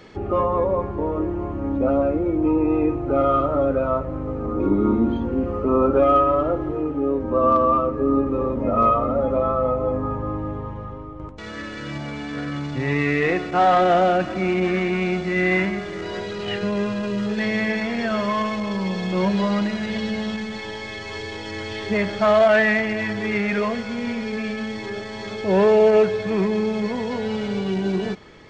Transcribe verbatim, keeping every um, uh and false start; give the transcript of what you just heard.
থাকি যে শূন্যে অনমনে সেথায় বিরোহী অশ্রু